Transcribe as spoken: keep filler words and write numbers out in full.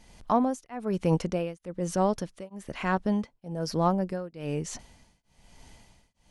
Almost everything today is the result of things that happened in those long ago days.